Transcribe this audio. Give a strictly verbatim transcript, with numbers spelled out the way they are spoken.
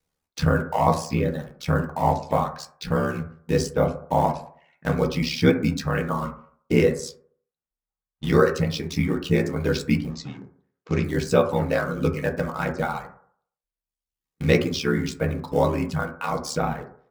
Turn off C N N, turn off Fox, turn this stuff off. And what you should be turning on is your attention to your kids when they're speaking to you, putting your cell phone down and looking at them eye to eye, making sure you're spending quality time outside,